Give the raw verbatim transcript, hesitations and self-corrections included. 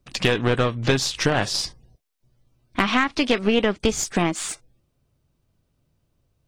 to get rid of this dress. I have to get rid of this dress.